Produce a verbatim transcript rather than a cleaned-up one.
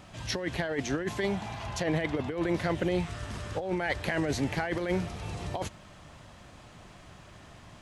Troy Carriage Roofing, Ten Hegler Building Company, All Mac Cameras and Cabling,